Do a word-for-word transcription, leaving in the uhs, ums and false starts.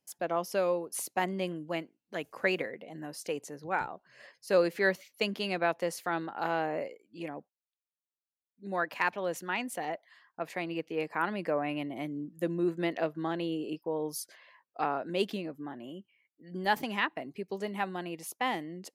but also spending went like cratered in those states as well. So if you're thinking about this from a, you know, more capitalist mindset of trying to get the economy going and, and the movement of money equals uh, making of money, nothing happened. People didn't have money to spend